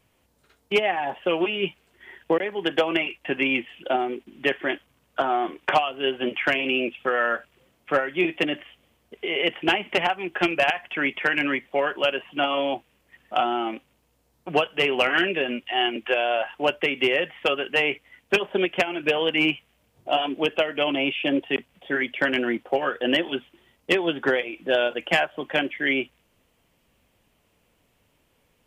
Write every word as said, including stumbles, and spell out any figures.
Yeah, so we were able to donate to these um, different um, causes and trainings for our, for our youth, and it's it's nice to have them come back to return and report, let us know um, what they learned and, and uh, what they did, so that they feel some accountability um, with our donation to, to return and report. And it was it was great. Uh, the Castle Country